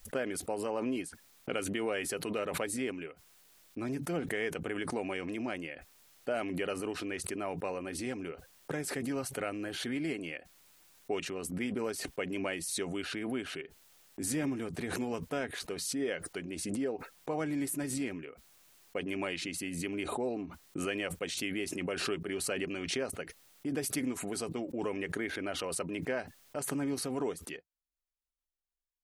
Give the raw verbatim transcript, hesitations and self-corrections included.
местами сползала вниз, разбиваясь от ударов о землю. Но не только это привлекло мое внимание. Там, где разрушенная стена упала на землю, происходило странное шевеление. Почва вздыбилась, поднимаясь все выше и выше. Землю тряхнуло так, что все, кто не сидел, повалились на землю. Поднимающийся из земли холм, заняв почти весь небольшой приусадебный участок и достигнув высоту уровня крыши нашего особняка, остановился в росте.